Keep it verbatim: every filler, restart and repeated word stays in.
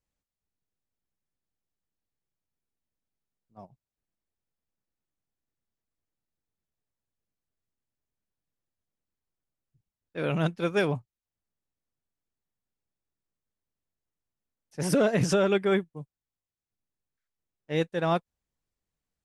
No. Pero no en tres D, po. Eso, eso es lo que voy, po. Este era más,